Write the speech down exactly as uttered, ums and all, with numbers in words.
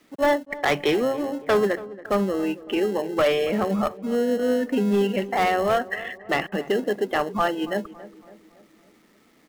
Tại kiểu tôi là con người kiểu bộn bề, không hợp với thiên nhiên hay sao á. Mà hồi trước tôi trồng hoa gì nó